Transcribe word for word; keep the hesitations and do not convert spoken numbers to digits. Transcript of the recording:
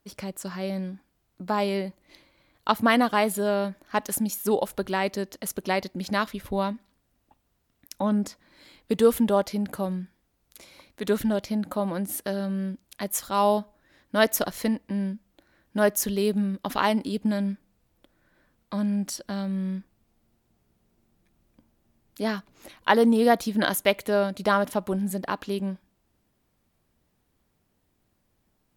zu heilen, weil auf meiner Reise hat es mich so oft begleitet, es begleitet mich nach wie vor und wir dürfen dorthin kommen. Wir dürfen dorthin kommen, uns ähm, als Frau neu zu erfinden, neu zu leben, auf allen Ebenen und ähm, ja, alle negativen Aspekte, die damit verbunden sind, ablegen.